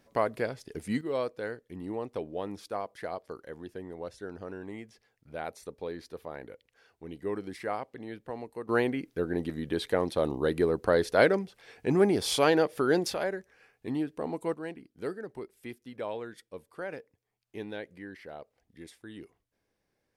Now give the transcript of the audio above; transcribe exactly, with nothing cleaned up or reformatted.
podcast. If you go out there and you want the one-stop shop for everything the Western hunter needs, that's the place to find it. When you go to the shop and use promo code Randy, they're going to give you discounts on regular priced items. And when you sign up for Insider and use promo code Randy, they're going to put fifty dollars of credit in that gear shop just for you.